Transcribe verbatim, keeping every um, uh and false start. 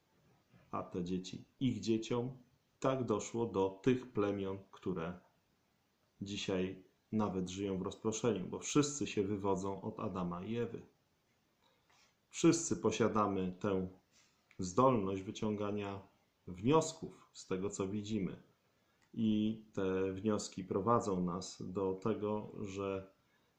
a te dzieci ich dzieciom. Tak doszło do tych plemion, które dzisiaj nawet żyją w rozproszeniu, bo wszyscy się wywodzą od Adama i Ewy. Wszyscy posiadamy tę zdolność wyciągania wniosków z tego, co widzimy. I te wnioski prowadzą nas do tego, że